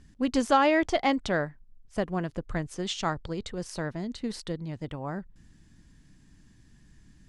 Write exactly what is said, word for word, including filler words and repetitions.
"We desire to enter," said one of the princes sharply to a servant who stood near the door.